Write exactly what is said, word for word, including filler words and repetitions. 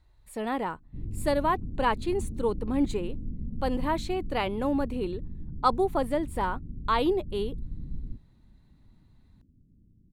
असणारा सर्वात प्राचीन स्रोत म्हणजे पंधराशे त्र्याण्णऊ मधील अबू फझलचा आईन ए